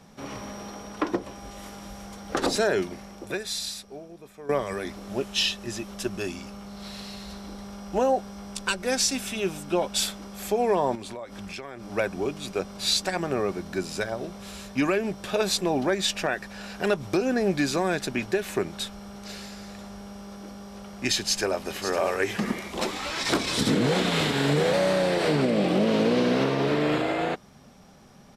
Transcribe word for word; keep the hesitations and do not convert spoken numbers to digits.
So, this or the Ferrari, which is it to be? Well, I guess if you've got forearms like giant redwoods, the stamina of a gazelle, your own personal racetrack, and a burning desire to be different, you should still have the Ferrari.